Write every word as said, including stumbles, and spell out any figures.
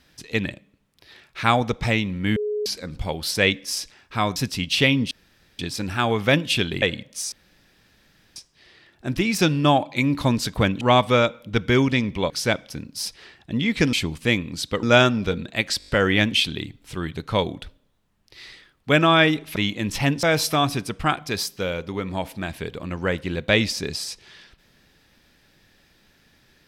in it. How the pain moves and pulsates, how density changes, and how eventually it fades. And these are not inconsequential, rather the building block acceptance. And you can learn things, but learn them experientially through the cold. When I the intense I started to practice the, the Wim Hof method on a regular basis,